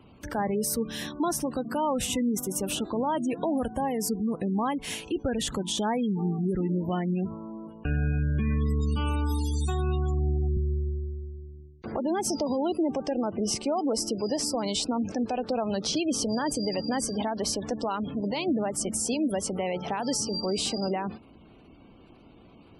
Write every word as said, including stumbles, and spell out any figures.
карієсу. Масло какао, що міститься в шоколаді, огортає зубну емаль і перешкоджає її руйнуванню. одинадцятого липня по Тернопільській області буде сонячно. Температура вночі вісімнадцять-дев'ятнадцять градусів тепла. Вдень двадцять сім-двадцять дев'ять градусів вище нуля.